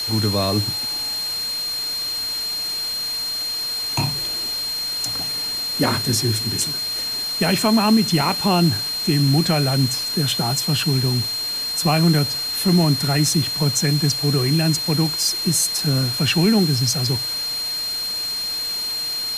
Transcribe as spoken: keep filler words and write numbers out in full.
Gute Wahl. Ja, das hilft ein bisschen. Ja, ich fange mal an mit Japan, dem Mutterland der Staatsverschuldung. zweihundertfünfunddreißig Prozent des Bruttoinlandsprodukts ist äh, Verschuldung. Das ist also